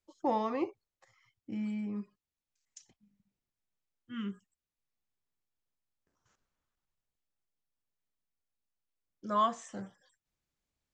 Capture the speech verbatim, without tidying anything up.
fome e. Hum, nossa.